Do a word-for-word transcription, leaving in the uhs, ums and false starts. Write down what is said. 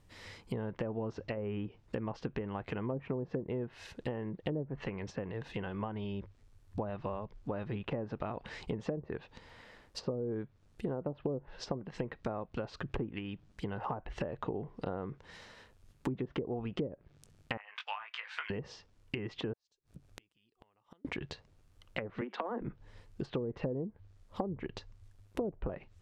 you know, there was a, there must have been like an emotional incentive and, and everything incentive, you know, money, whatever, whatever he cares about, incentive. So, you know, that's worth something to think about, but that's completely, you know, hypothetical. Um, we just get what we get. And what I get from this is just Biggie on one hundred. Every time. The storytelling, one hundred. Wordplay,